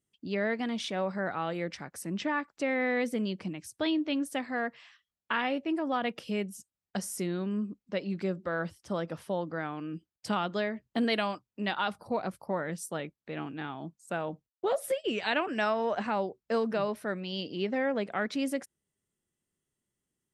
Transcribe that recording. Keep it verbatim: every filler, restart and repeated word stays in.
You're going to show her all your trucks and tractors, and you can explain things to her. I think a lot of kids assume that you give birth to like a full grown toddler, and they don't know. Of course, of course, like they don't know. So we'll see. I don't know how it'll go for me either. Like Archie's ex-